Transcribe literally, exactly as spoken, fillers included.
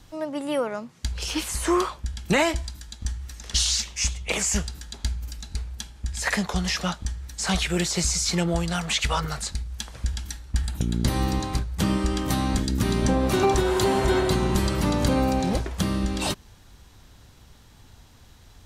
Bunu biliyorum. Elif Su. Ne? Şşt, şşt Elif Su. Sakın konuşma. Sanki böyle sessiz sinema oynarmış gibi anlat.